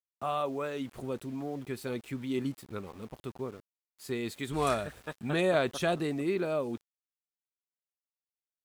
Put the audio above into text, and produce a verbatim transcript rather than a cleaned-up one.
ah ouais, il prouve à tout le monde que c'est un Q B élite. Non, non, n'importe quoi, là. C'est, excuse-moi, mais euh, Chad est né, là, au